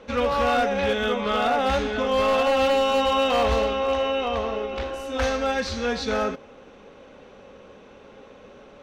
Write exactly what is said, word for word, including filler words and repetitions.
رو خرج من کن، سه مشق شب